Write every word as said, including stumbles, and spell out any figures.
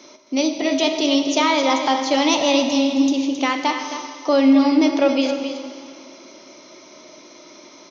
Nel progetto iniziale la stazione era identificata col nome provvisorio